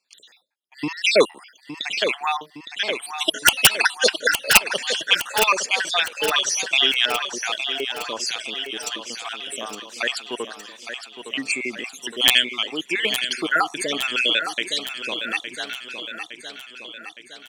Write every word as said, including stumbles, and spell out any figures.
No. No. Well, no. Of course, of course, Facebook, YouTube, Instagram. We do have Twitter.